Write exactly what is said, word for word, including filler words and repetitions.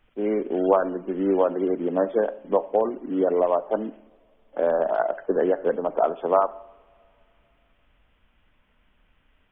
waa la jabiyey waa laga eriyey meesha boqol iyo labaatan askari ayaa ka dhimatay al-shabaab